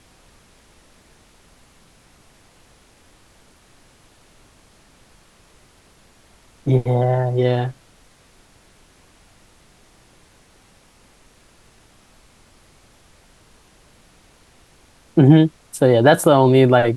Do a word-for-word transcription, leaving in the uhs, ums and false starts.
Yeah, yeah. Hmm. So yeah, that's the only like